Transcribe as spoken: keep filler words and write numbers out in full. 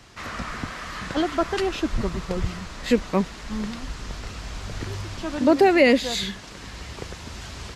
Ale bateria szybko wychodzi. Szybko. Mhm. Bo to wiesz...